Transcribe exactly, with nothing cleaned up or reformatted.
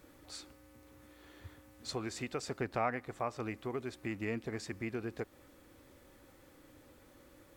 Solicito ao secretário que faça a leitura do expediente recebido de